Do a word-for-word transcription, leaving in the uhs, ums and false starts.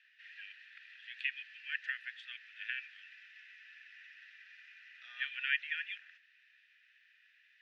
You came up on my traffic stop with a handgun. Um, you have an I D on you?